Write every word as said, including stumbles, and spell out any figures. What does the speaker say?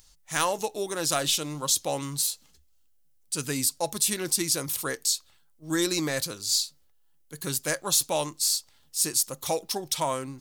how the organization responds to these opportunities and threats really matters, because that response sets the cultural tone